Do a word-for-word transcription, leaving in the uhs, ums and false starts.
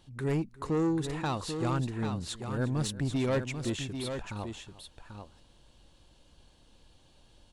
Great closed house yonder in the square must be the Archbishop's palace.